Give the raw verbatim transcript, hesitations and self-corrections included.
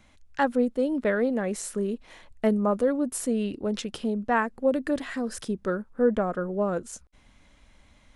everything very nicely, and Mother would see when she came back what a good housekeeper her daughter was.